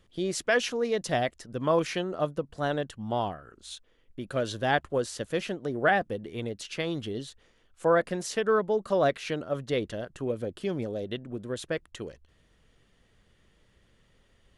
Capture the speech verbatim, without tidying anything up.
He especially attacked the motion of the planet Mars, because that was sufficiently rapid in its changes for a considerable collection of data to have accumulated with respect to it.